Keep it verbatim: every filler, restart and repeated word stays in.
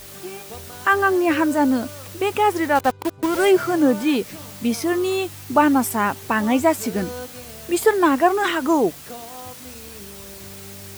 आं आंनि हान्जानो बे गाज्रि रादाबखौ बोरै होनो दि बिसोरनि बानासआ बाङाइ जासिगोन। बिसोर नागारनो हागौ।